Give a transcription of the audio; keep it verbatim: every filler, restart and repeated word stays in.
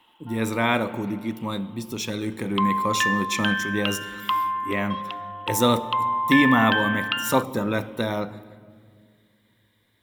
Ugye ez rárakódik, itt majd biztos előkerül még hasonló, hogy sajnos ugye ez ilyen, ez a témával, meg szakterülettel